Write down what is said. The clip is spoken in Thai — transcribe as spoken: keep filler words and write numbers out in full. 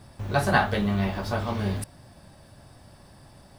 ลักษณะเป็นยังไงครับสร้อยข้อมือ